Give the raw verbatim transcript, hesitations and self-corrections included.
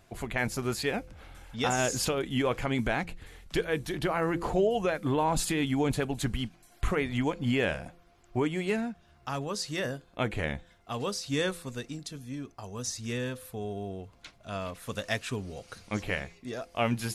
for cancer this year. Yes. Uh, so you are coming back. Do, uh, do, do I recall that last year you weren't able to be praised? You weren't here. Were you here? I was here. Okay. I was here for the interview. I was here for uh, for the actual walk. Okay. Yeah. I'm just